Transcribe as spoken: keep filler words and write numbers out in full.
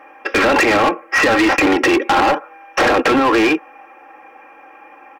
vingt et un, service limité à Saint-Honoré,